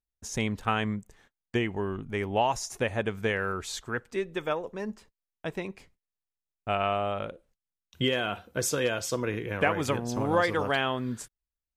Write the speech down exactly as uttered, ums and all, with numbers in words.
the same time, they were they lost the head of their scripted development, I think. Uh, yeah, I saw. Yeah, somebody. Yeah, that right, was a right around